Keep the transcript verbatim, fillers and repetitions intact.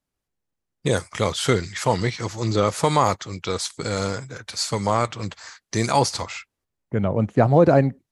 Ja, Klaus, schön. Ich freue mich auf unser Format und das, äh, das Format und den Austausch. Genau. Und wir haben heute einen